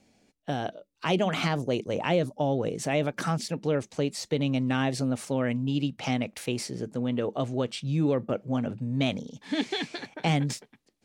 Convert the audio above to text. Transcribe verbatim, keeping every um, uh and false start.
uh, I don't have lately. I have always. I have a constant blur of plates spinning and knives on the floor and needy, panicked faces at the window, of which you are but one of many. And